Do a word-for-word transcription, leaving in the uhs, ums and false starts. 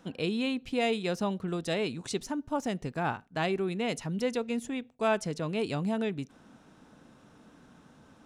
에이에이피아이 여성 근로자의 육십삼 퍼센트가 나이로 인해 잠재적인 수입과 재정에 영향을 미치